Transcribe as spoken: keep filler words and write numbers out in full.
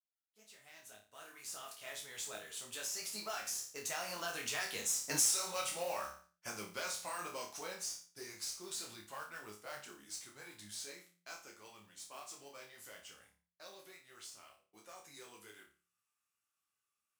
Get your hands on buttery soft cashmere sweaters from just sixty bucks, Italian leather jackets, and so much more. And the best part about Quince, they exclusively partner with factories committed to safe, ethical, and responsible manufacturing. Elevate your style without the elevated